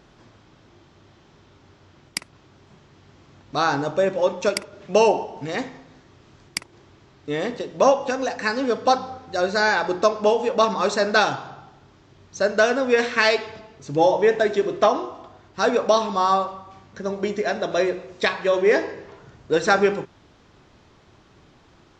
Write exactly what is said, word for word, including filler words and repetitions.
bà nó pe phốt cho bột nhé nhé bột chắc lẽ khăn việc bật giờ ra bột tông bố việc bom ở center center nó việc hay bộ viên tay chịu bột tống hãy việc bom mà không bi thì anh là bây chạm vô biết rồi sao việc